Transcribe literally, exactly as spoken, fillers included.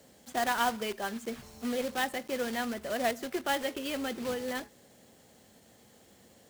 सारा आप गए काम से, मेरे पास आके रोना मत और हर्षू के पास आके ये मत बोलना